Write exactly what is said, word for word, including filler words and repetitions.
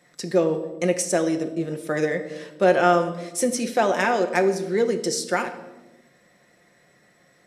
to go and excel even further. But um, since he fell out, I was really distraught.